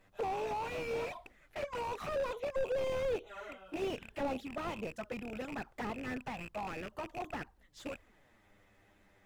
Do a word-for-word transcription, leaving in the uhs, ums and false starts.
โอ้ยพี่โมเขารักพี่มุกเลยนี่กำลังคิดว่าเดี๋ยวจะไปดูเรื่องแบบการงานแต่งก่อนแล้วก็พวกแบบชุด